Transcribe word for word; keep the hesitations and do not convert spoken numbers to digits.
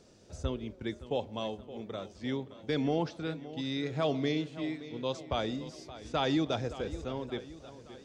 de emprego formal no Brasil demonstra que realmente o nosso país saiu da recessão,